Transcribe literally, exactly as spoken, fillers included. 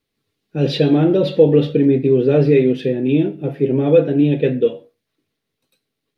El xaman dels pobles primitius d'Àsia i Oceania afirmava tenir aquest do.